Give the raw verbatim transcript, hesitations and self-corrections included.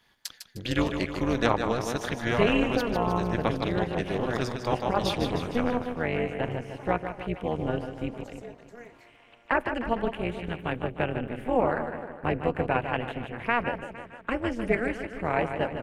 Bilot et Collot d'Herbois s'attribuèrent la correspondance des départements et des représentants en mission sur le terrain. After the publication of my book Better Than Before, my book about how to change your habits, I was very surprised that